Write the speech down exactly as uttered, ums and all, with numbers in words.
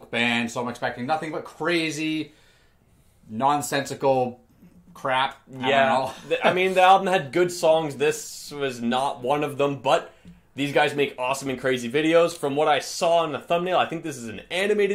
band, so I'm expecting nothing but crazy, nonsensical crap. I yeah, I mean, the album had good songs. This was not one of them, but these guys make awesome and crazy videos. From what I saw in the thumbnail, I think this is an animated